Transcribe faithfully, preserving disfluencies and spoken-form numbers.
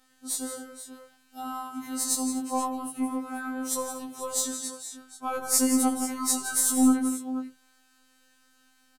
Emphasis on the problem of people that are solving questions, but at the same time, the answer is solving.